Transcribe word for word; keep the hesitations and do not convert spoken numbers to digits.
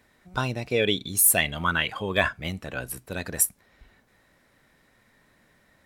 パイだけより一切飲まない方がメンタルはずっと楽です。